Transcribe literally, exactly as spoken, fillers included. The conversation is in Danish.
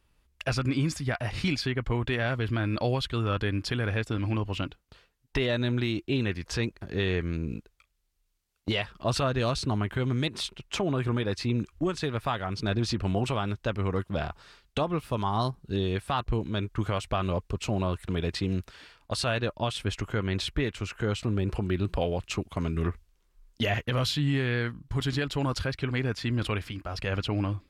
Altså den eneste, jeg er helt sikker på, det er, hvis man overskrider den tilladte hastighed med hundrede procent. Det er nemlig en af de ting. Øhm, ja, og så er det også, når man kører med mindst to hundrede kilometer i timen, uanset hvad fartgrænsen er. Det vil sige på motorvejene, der behøver du ikke være dobbelt for meget øh, fart på, men du kan også bare nå op på to hundrede kilometer i timen. Og så er det også, hvis du kører med en spirituskørsel med en promille på over to komma nul. Ja, jeg vil også sige øh, potentielt to hundrede og tres kilometer i timen. Jeg tror, det er fint bare at skære ved to hundrede.